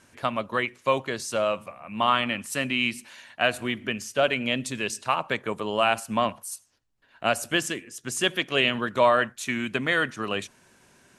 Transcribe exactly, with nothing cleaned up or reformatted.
become a great focus of mine and Cindy's as we've been studying into this topic over the last months, uh, specific, specifically in regard to the marriage relationship.